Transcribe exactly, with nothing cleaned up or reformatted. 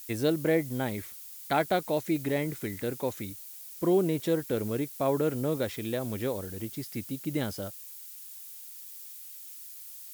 Hazel bread knife, Tata coffee grand filter coffee, pro nature turmeric powder नग आशिल्ल्या म्हजे ऑर्डरीची स्थिती कितें आसा?